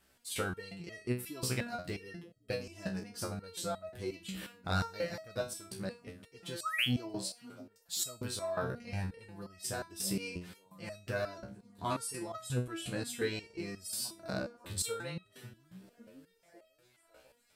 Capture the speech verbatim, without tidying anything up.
disturbing. It, it feels like an updated Benny Hinn. I think someone mentioned that on my page. Uh, I echo that sentiment. It, it just feels so bizarre and, and really sad to see. And uh, honestly, Locksnooper's Ministry is uh, concerning.